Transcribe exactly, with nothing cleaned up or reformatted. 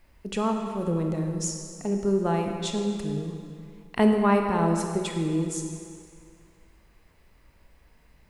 A drawn before the windows, and a blue light shone through, and the white boughs of the trees